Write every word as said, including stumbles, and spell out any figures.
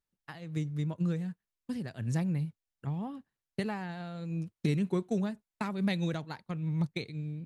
à, vì vì mọi người ha có thể là ẩn danh này đó. Thế là đến đến cuối cùng á tao với mày ngồi đọc lại còn mặc kệ